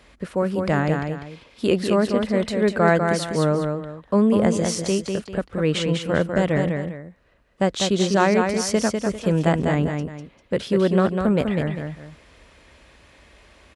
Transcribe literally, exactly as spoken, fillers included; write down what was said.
Before he died, he exhorted her to regard this world only as a state of preparation for a better, that she desired to sit up with him that night, but he would not permit her.